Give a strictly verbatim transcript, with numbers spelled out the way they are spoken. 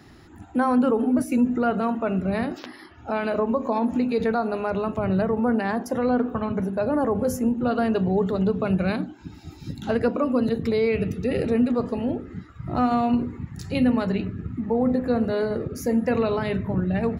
நான் வந்து ரொம்ப சிம்பிளாக தான் பண்ணுறேன். நான் ரொம்ப காம்ப்ளிகேட்டடாக அந்த மாதிரிலாம் பண்ணல. ரொம்ப நேச்சுரலாக இருக்கணுன்றதுக்காக நான் ரொம்ப சிம்பிளாக தான் இந்த போட் வந்து பண்ணுறேன். அதுக்கப்புறம் கொஞ்சம் க்ளே எடுத்துகிட்டு ரெண்டு பக்கமும் இந்த மாதிரி போட்டுக்கு அந்த சென்டர்லலாம் இருக்கும்ல